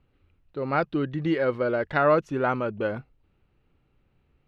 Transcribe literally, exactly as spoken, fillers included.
Tomato ɖiɖi eve le karɔti la megbe.